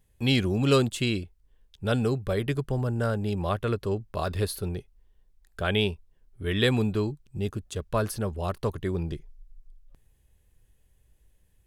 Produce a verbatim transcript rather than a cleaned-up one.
నీ రూములోంచి నన్ను బయటకు పొమ్మన్న నీ మాటలతో బాధేస్తుంది, కానీ వెళ్ళే ముందు నీకు చెప్పాల్సిన వార్తొకటి ఉంది.